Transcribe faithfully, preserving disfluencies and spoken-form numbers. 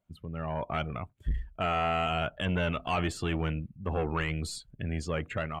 It's when they're all, I don't know. Uh, and then obviously when the whole rings and he's like trying to